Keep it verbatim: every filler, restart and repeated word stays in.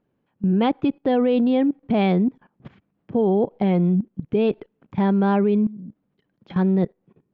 Mediterranean Penne, Pho and Date Tamarind Chutney.